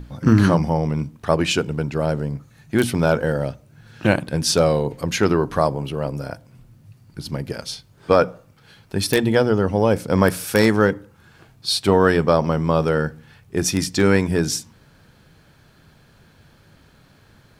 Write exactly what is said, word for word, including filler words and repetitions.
like mm-hmm. come home and probably shouldn't have been driving. He was from that era. Right. And so I'm sure there were problems around that, is my guess. But they stayed together their whole life. And my favorite story about my mother is he's doing his